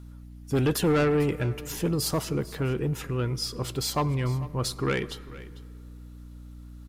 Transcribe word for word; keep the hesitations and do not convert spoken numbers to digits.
The literary and philosophical influence of the Somnium was great.